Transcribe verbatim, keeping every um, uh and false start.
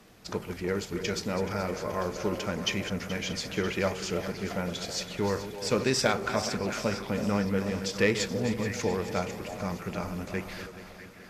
couple of years. We just now have our full-time Chief Information Security Officer that we've managed to secure. So this app cost about five point nine million to date. one point four of that would have gone predominantly